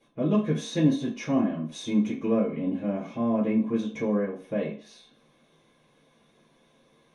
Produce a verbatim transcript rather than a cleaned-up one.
A look of sinister triumph seemed to glow in her hard inquisitorial face.